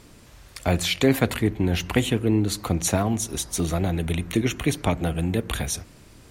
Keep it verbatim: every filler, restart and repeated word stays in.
Als stellvertretende Sprecherin des Konzerns ist Susanne eine beliebte Gesprächspartnerin der Presse.